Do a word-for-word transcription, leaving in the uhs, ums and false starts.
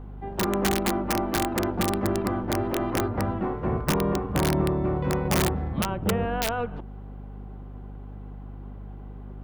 My gal